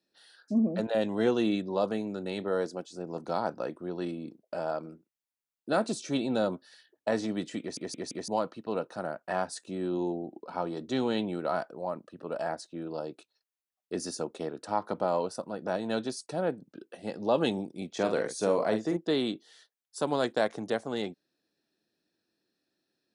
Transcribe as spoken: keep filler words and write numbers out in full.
Mhm. And then really loving the neighbor as much as they love God, like really, um, not just treating them as you would treat your, your, your, your you want people to kind of ask you how you're doing. You would uh, want people to ask you like, is this okay to talk about or something like that? You know, just kind of loving each other. So I think they, someone like that can definitely